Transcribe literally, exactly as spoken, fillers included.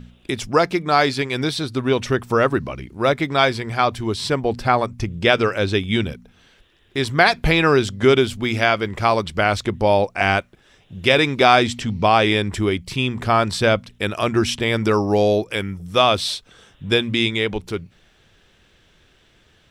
It's recognizing, and this is the real trick for everybody, recognizing how to assemble talent together as a unit. Is Matt Painter as good as we have in college basketball at getting guys to buy into a team concept and understand their role, and thus then being able to